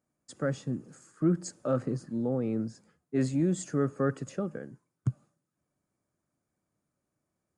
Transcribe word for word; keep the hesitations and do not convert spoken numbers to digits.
The expression "fruits of his loins" is used to refer to children.